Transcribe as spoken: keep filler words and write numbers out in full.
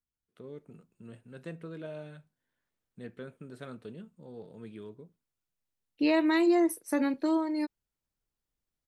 Todo no, no es, no es dentro de la, del plan de San Antonio, o, o me equivoco. Vía Maya, San Antonio.